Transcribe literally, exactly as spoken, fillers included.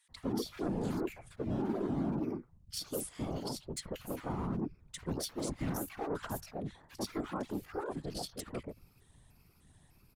Don't you make of me. She said she took his hand to which he was now so accustomed that she hardly thought that she took it.